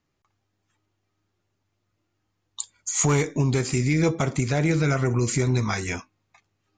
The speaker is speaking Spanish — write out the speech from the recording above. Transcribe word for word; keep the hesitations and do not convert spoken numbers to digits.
Fue un decidido partidario de la Revolución de Mayo.